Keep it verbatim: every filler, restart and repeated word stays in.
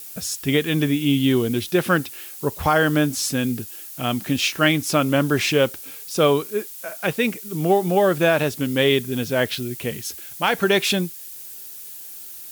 to get into the E U, and there's different requirements and um, constraints on membership. So I think more more of that has been made than is actually the case. My prediction,